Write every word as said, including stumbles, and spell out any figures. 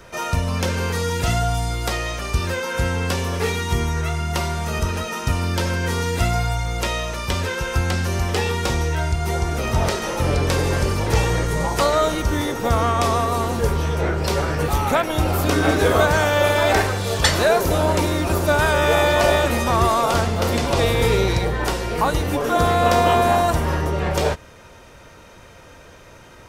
Coming through the rain, there's no need to fight anymore today. All you people